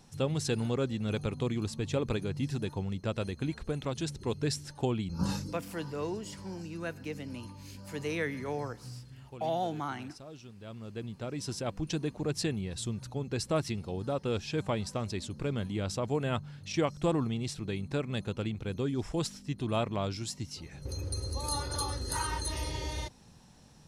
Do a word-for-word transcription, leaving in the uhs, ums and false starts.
Stăm se numără din repertoriul special pregătit de comunitatea de Click pentru acest protest colind. But for those whom you have given me, for they are yours. All mine. Mesaj îndeamnă demnitarii să se apuce de curățenie. Sunt contestați încă o dată șefa instanței supreme, Lia Savonea, și actualul ministru de interne, Cătălin Predoiu, fost titular la justiție.